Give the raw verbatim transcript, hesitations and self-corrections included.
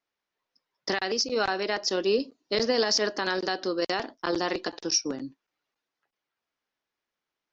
Tradizio aberats hori ez dela zertan aldatu behar aldarrikatu zuen.